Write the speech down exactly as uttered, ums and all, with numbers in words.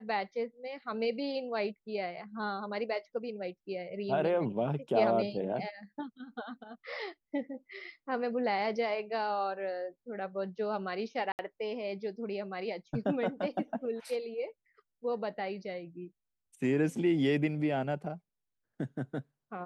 Batches में हमें भी इनवाइट किया है। हाँ, हमारी बैच को भी इनवाइट किया है अरे रीयूनियन में वाह, कि क्या बात है हमें यार। हमें बुलाया जाएगा, और थोड़ा बहुत जो हमारी शरारतें हैं, जो थोड़ी हमारी अचीवमेंट है स्कूल के लिए, वो बताई जाएगी। सीरियसली ये दिन भी आना था। हाँ,